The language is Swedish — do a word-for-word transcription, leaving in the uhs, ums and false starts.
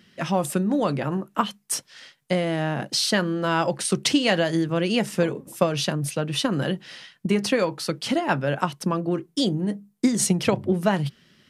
har förmågan att eh, känna och sortera i vad det är för, för känsla du känner. Det tror jag också kräver att man går in i sin kropp och verkar